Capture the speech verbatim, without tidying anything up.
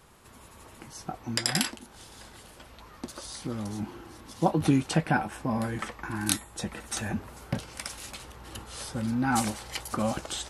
That's that one there. So what I'll do, take out a five and take a ten. So now I've got